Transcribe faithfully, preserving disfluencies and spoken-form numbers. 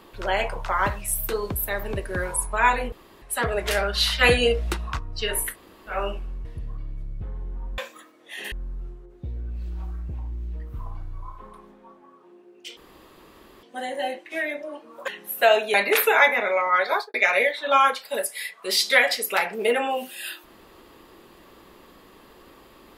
black bodysuit, serving the girl's body, serving the girl's shape. Just, um, what is that? Period. So yeah, this one I got a large. I should have got an extra large because the stretch is like minimum.